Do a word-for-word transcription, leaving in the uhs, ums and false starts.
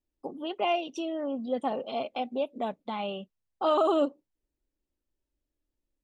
Cũng vi ai pi đây chứ, giờ thời em, em biết đợt này. Ừ,